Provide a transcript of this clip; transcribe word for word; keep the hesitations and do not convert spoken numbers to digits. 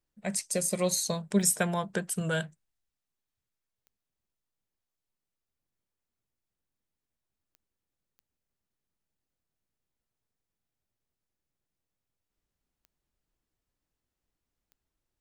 Açıkçası Rosso bu liste muhabbetinde.